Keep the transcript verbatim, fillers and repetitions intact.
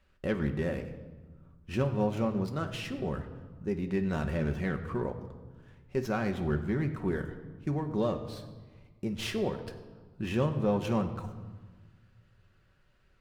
every day. Jean Valjean was not sure that he did not have his hair curled. His eyes were very queer. He wore gloves. In short, Jean Valjean